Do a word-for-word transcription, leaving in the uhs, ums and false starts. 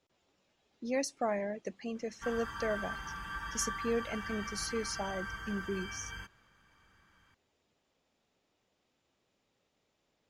Years prior, the painter Philip Derwatt disappeared and committed suicide in Greece.